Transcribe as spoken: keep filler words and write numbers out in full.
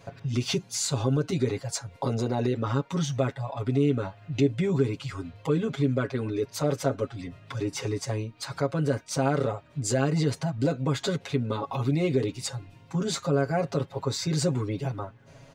लिखित सहमति गरेका छन्। अञ्जनाले महापुरुषबाट अभिनयमा डेब्यू गरेकी हुन्। पहिलो फिल्मबाटै उनले चर्चा बटुलिन्। परीक्षाले चाहिँ छक्कापञ्जा चार र जारी जस्ता ब्लकबस्टर फिल्ममा अभिनय गरेकी छन्। पुरुष कलाकार तर्फको शीर्ष भूमिकामा